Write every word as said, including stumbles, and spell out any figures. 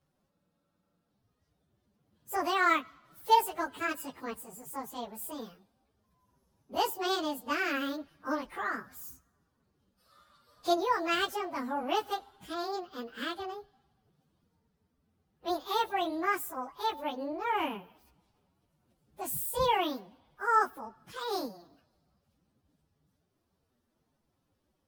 So there are physical consequences associated with sin. This man is dying on a cross. Can you imagine the horrific pain and agony? I mean, every muscle, every nerve, the searing, awful pain.